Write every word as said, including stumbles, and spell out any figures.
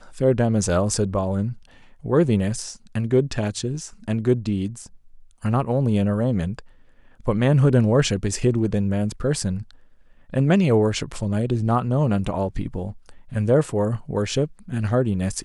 Fair damosel, said Balin, worthiness, and good tatches, and good deeds, are not only in arrayment, but manhood and worship is hid within man's person. And many a worshipful knight is not known unto all people, and therefore worship and hardiness